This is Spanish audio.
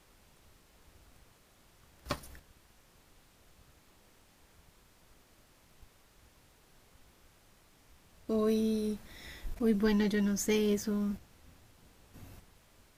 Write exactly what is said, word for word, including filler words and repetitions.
Uy, uy, bueno, yo no sé eso.